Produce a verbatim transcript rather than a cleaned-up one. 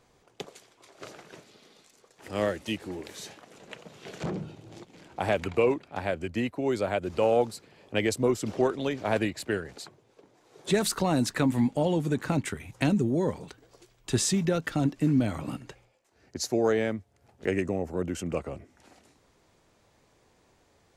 All right, decoys. I have the boat, I have the decoys, I have the dogs, and I guess most importantly, I have the experience. Jeff's clients come from all over the country and the world to see duck hunt in Maryland. It's four A M I gotta get going if we're gonna do some duck hunting.